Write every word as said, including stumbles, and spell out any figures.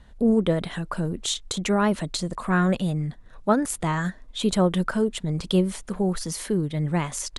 ordered her coach to drive her to the Crown Inn. Once there, she told her coachman to give the horses food and rest.